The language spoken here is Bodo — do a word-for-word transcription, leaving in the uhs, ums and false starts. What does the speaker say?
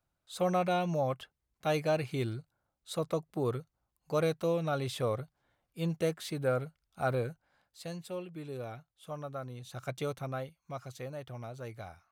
सनाडा मठ, tiger hill, Chatakpur, गरेट Nalichaur, intake cedar आरो सेंचल बिलोआ सनाडानि साखाथियाव थानाय माखासे नायथावना जायगा।